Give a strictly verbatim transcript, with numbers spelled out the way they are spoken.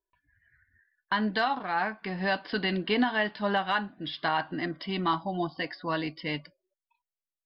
Andorra gehört zu den generell toleranten Staaten im Thema Homosexualität.